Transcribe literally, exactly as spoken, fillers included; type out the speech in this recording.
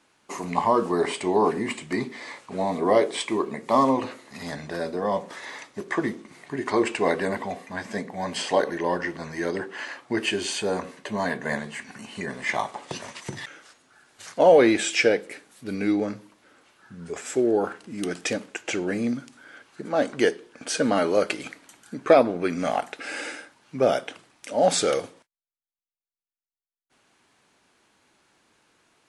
from the hardware store, or used to be. The one on the right is Stuart McDonald, and uh, they're all they're pretty pretty close to identical. I think one's slightly larger than the other, which is uh, to my advantage here in the shop. So always check the new one before you attempt to ream. You might get semi-lucky, probably not, but also